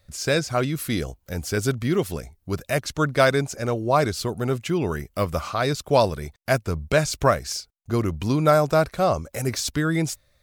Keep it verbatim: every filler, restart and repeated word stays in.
It says how you feel and says it beautifully with expert guidance and a wide assortment of jewelry of the highest quality at the best price. Go to Blue Nile dot com and experience